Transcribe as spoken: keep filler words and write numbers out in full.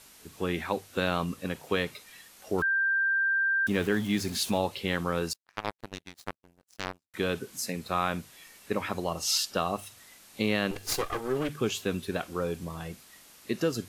Quickly help them in a quick port. You know, they're using small cameras. How can they do something that sounds good, but at the same time, they don't have a lot of stuff. And so I really push them to that Rode mic. It does a